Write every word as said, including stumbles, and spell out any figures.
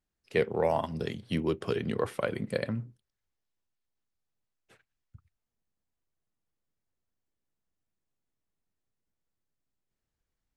get wrong that you would put in your fighting game?